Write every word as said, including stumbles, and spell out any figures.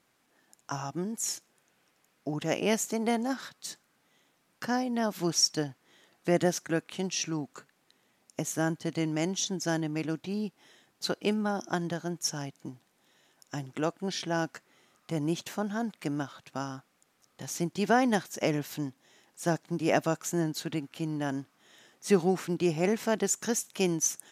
Abends oder erst in der Nacht? Keiner wusste, wer das Glöckchen schlug. Es sandte den Menschen seine Melodie zu immer anderen Zeiten. Ein Glockenschlag, der nicht von Hand gemacht war. »Das sind die Weihnachtselfen«, sagten die Erwachsenen zu den Kindern. »Sie rufen die Helfer des Christkinds